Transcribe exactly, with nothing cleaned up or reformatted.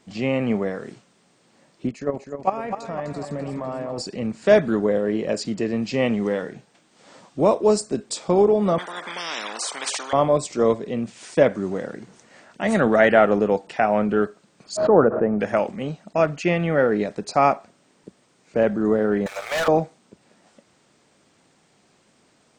January. He drove five times as many miles in February as he did in January. What was the total number of miles Mister Ramos drove in February? I'm going to write out a little calendar sort of thing to help me. I'll have January at the top, February in the middle,